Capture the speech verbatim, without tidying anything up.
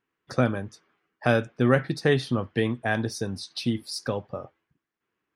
Clement had the reputation of being Anderson's chief scalper.